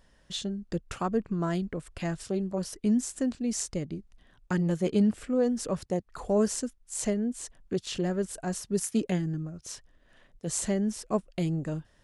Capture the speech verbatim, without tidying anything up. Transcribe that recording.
The troubled mind of Catherine was instantly steadied under the influence of that coarser sense which levels us with the animals, the sense of anger.